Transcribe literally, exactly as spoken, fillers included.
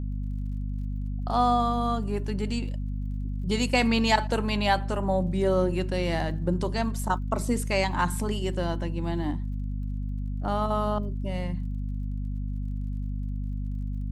Oh gitu, jadi jadi kayak miniatur-miniatur mobil gitu ya? Bentuknya sa- persis kayak yang asli gitu atau gimana? Oke.